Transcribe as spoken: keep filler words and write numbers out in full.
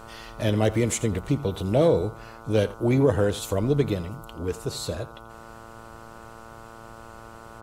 And it might be interesting to people to know that we rehearsed from the beginning with the set.